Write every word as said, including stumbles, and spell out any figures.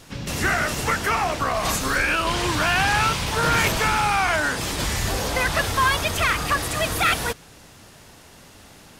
Macabre! Drill Ram Breaker! Their combined attack comes to exactly